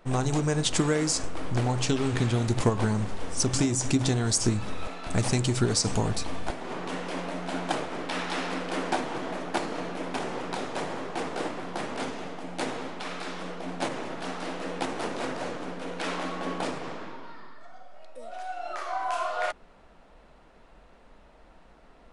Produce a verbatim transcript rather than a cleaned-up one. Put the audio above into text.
money we manage to raise, the more children can join the program. So please, give generously. I thank you for your support.